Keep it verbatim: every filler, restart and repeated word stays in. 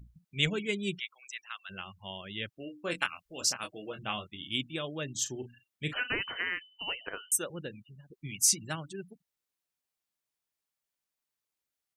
你会愿意给空间他们，然后也不会打破砂锅问到底，一定要问出你可能对的色，或者你听他的语气，你知道就是不